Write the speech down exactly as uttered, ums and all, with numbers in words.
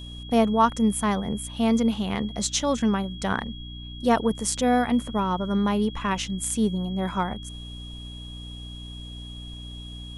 They had walked in silence, hand in hand, as children might have done, yet with the stir and throb of a mighty passion seething in their hearts.